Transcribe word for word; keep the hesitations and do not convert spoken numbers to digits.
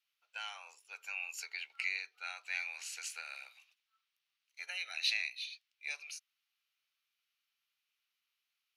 Então, tem um sacas de boquete, então, tem algum cesta. E daí vai, gente. E eu